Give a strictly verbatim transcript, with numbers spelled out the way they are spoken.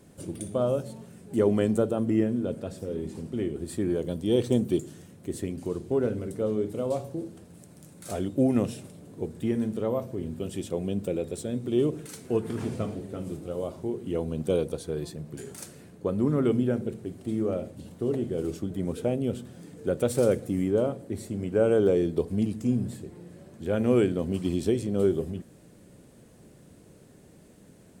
ocupadas y aumenta también la tasa de desempleo, es decir, la cantidad de gente que se incorpora al mercado de trabajo, algunos obtienen trabajo y entonces aumenta la tasa de empleo, otros están buscando trabajo y aumenta la tasa de desempleo. Cuando uno lo mira en perspectiva histórica de los últimos años, la tasa de actividad es similar a la del dos mil quince, ya no del dos mil dieciséis, sino del dos mil quince.